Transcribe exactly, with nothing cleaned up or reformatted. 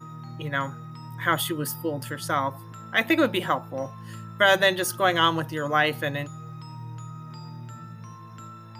you know, how she was fooled herself. I think it would be helpful rather than just going on with your life and, and